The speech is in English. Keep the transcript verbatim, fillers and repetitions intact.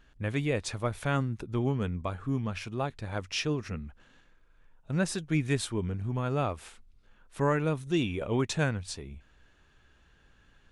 Never yet have I found the woman by whom I should like to have children, unless it be this woman whom I love, for I love thee, O Eternity.